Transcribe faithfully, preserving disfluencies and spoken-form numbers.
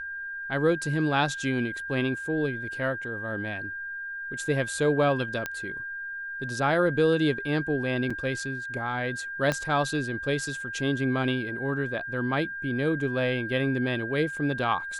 I wrote to him last June explaining fully the character of our men, which they have so well lived up to. The desirability of ample landing places, guides, rest houses, and places for changing money in order that there might be no delay in getting the men away from the docks